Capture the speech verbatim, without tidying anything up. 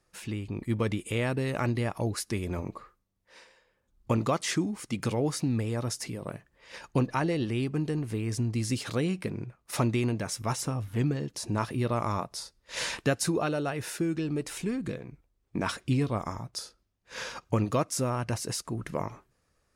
fliegen über die Erde an der Ausdehnung. Und Gott schuf die großen Meerestiere und alle lebenden Wesen, die sich regen, von denen das Wasser wimmelt nach ihrer Art. Dazu allerlei Vögel mit Flügeln, nach ihrer Art. Und Gott sah, dass es gut war.